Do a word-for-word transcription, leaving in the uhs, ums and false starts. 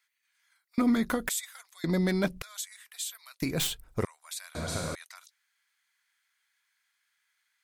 No me kaksihan voimme mennä taas yhdessä, Matias, rouva Särmä sanoi ja tarttui.